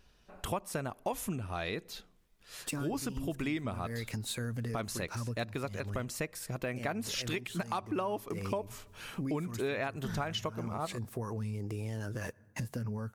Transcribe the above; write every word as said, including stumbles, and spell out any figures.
trotz seiner Offenheit große Probleme hat beim Sex. Er hat gesagt, er hat beim Sex hat er einen ganz strikten Ablauf im Kopf und äh, er hat einen totalen Stock im Arsch.